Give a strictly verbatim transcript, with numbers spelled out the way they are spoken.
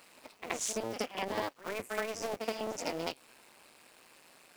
seem to end up rephrasing things and make